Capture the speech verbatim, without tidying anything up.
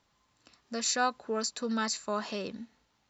The shock was too much for him.